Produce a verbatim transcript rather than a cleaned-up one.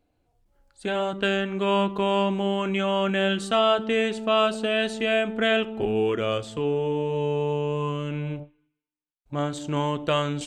Si tengo comunión, Él satisface siempre el corazón, mas no tan